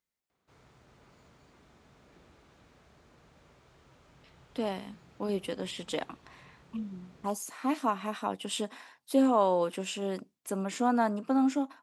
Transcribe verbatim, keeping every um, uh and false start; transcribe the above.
对，我也觉得是这样。嗯，还还好还好，就是最后就是怎么说呢？你不能说